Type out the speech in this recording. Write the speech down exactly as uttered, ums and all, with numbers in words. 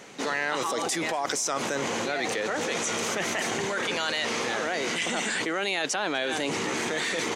going around with like Tupac or something. That'd be good. Perfect. I'm working on it. All right. You're running out of time, I would think.